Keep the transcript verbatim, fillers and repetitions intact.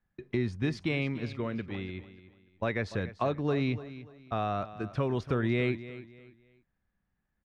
is this game is going to be, like I said, ugly. Uh, the total's thirty-eight.